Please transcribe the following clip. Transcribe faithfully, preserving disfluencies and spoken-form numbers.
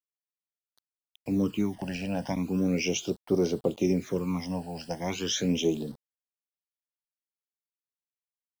El motiu que origina tan comunes estructures a partir d'informes núvols de gas és senzill.